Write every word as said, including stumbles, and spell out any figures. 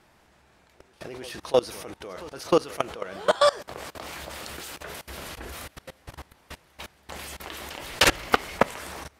I think we should close the front door. Let's close the front door. Anyway.